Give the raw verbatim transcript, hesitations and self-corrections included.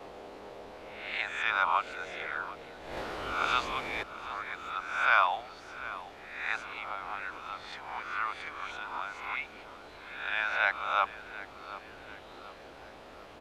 Can't say that much this year. Just looking at, looking at the cells, S and P five hundred was up two point zero two percent last week. NASDAQ was up